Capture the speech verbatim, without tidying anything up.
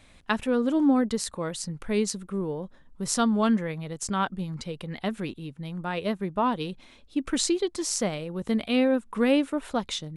After a little more discourse in praise of gruel, with some wondering at its not being taken every evening by every body, he proceeded to say, with an air of grave reflection,